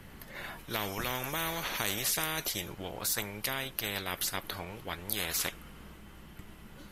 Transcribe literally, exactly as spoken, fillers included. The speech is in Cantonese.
流浪貓喺沙田禾盛街嘅垃圾桶搵野食